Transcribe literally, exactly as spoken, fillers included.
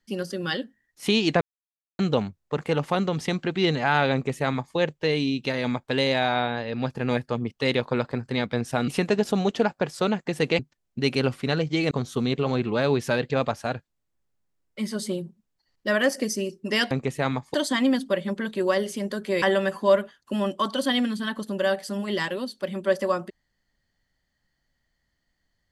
si no estoy mal. Sí, y también fandom, porque los fandoms siempre piden hagan que sea más fuerte y que haya más peleas, eh, muéstrenos estos misterios con los que nos tenía pensando. Y siento que son muchas las personas que se quejan de que los finales lleguen a consumirlo muy luego y saber qué va a pasar. Eso sí. La verdad es que sí. De Hagan que sea más fuerte. otros animes, por ejemplo, que igual siento que a lo mejor, como otros animes nos han acostumbrado a que son muy largos, por ejemplo, este One Piece